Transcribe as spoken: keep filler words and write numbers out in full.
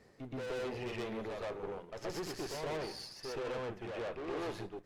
e dois engenheiros agrônomos. As inscrições serão entre o dia doze do